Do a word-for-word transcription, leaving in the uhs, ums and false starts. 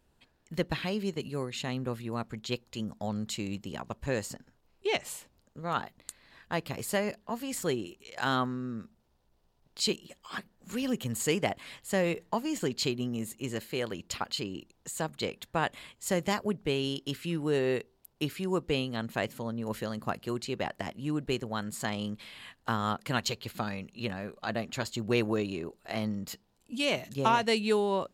the behaviour that you're ashamed of, you are projecting onto the other person. Yes. Right. Okay, so obviously um, che- I really can see that. So obviously cheating is, is a fairly touchy subject, but so that would be if you were if you were being unfaithful and you were feeling quite guilty about that, you would be the one saying, uh, can I check your phone? You know, I don't trust you. Where were you? And yeah, yeah. either you're